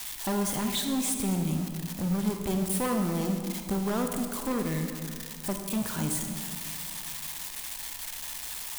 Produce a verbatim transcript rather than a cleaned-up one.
I was actually standing in what had been formerly the wealthy quarter of Enkhuizen.